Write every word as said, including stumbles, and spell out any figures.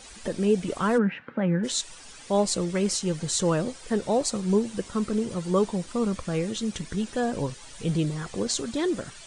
that made the Irish players, also racy of the soil, can also move the company of local photo players in Topeka or Indianapolis or Denver.